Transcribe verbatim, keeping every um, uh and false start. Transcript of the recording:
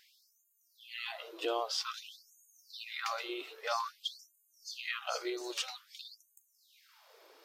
اینجا سختی هایی یا قوی وجود